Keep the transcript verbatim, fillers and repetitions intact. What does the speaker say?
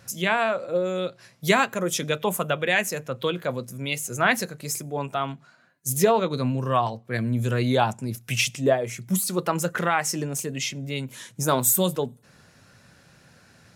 Я, э, я, короче, готов одобрять это только вот вместе. Знаете, как если бы он там сделал какой-то мурал прям невероятный, впечатляющий. Пусть его там закрасили на следующий день. Не знаю, он создал...